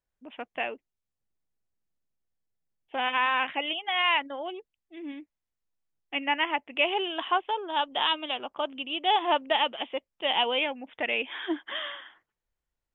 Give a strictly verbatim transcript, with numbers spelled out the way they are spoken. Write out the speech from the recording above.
اتبسطت اوي. فخلينا نقول مهم. ان انا هتجاهل اللي حصل، هبدأ اعمل علاقات جديدة، هبدأ ابقى ست قوية ومفترية.